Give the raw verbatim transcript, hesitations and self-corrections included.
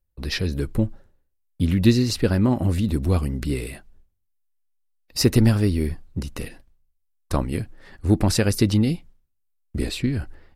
des chaises de pont, il eut désespérément envie de boire une bière. « C'était merveilleux, dit-elle. »« Tant mieux. Vous pensez rester dîner ?»« Bien sûr.